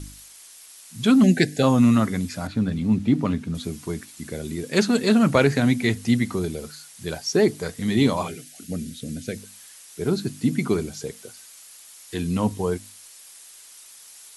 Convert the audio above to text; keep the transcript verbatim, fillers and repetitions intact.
Yo nunca he estado en una organización de ningún tipo en el que no se puede criticar al líder. Eso, eso me parece a mí que es típico de, los, de las sectas. Y me digo, oh, los mormones no son una secta. Pero eso es típico de las sectas. El no poder